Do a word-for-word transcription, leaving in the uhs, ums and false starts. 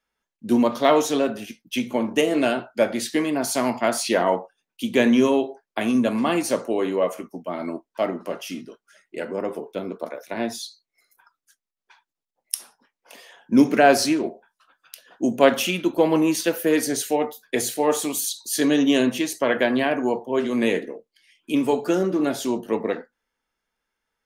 de uma cláusula de, de condena da discriminação racial que ganhou ainda mais apoio afro-cubano para o partido. E agora, voltando para trás. No Brasil, o Partido Comunista fez esfor esforços semelhantes para ganhar o apoio negro, invocando na sua